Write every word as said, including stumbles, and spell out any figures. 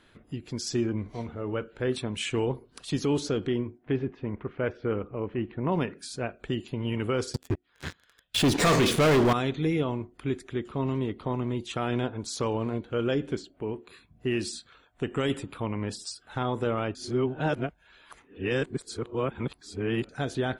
You can see them on her webpage, I'm sure. She's also been visiting professor of economics at Peking University. She's published very widely on political economy, economy, China, and so on, and her latest book is The Great Economists, How Their Ideas Asiatic